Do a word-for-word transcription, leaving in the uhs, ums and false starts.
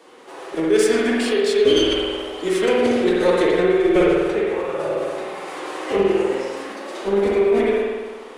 And this is the kitchen. You feel me? Okay, let me take one.